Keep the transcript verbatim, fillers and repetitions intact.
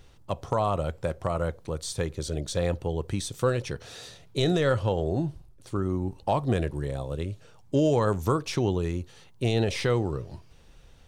a product, that product, let's take as an example, a piece of furniture, in their home through augmented reality or virtually in a showroom.